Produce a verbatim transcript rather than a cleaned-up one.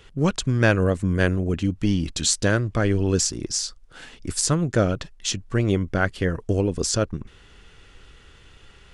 What manner of man would you be to stand by Ulysses, if some god should bring him back here all of a sudden?